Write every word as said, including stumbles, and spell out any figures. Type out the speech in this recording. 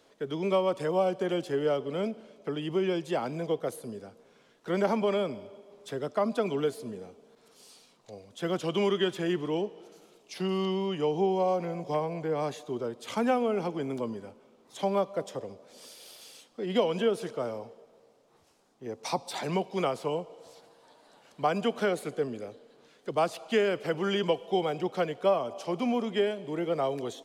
누군가와 대화할 때를 제외하고는 별로 입을 열지 않는 것 같습니다. 그런데 한 번은 제가 깜짝 놀랐습니다. 어, 제가 저도 모르게 제 입으로 주 여호와는 광대하시도다 찬양을 하고 있는 겁니다. 성악가처럼. 이게 언제였을까요? 예, 밥 잘 먹고 나서 만족하였을 때입니다. 그러니까 맛있게 배불리 먹고 만족하니까 저도 모르게 노래가 나온 것이죠.